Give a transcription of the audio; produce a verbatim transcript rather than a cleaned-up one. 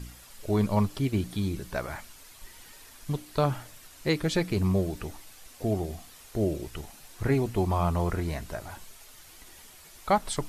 kuin on kivi kiiltävä. Mutta eikö sekin muutu, kulu, puutu, riutumaan on rientävä. Katso